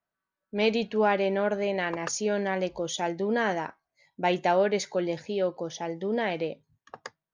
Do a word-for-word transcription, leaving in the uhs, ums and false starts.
Merituaren Ordena Nazionaleko zalduna da, baita Ohorezko Legioko zalduna ere.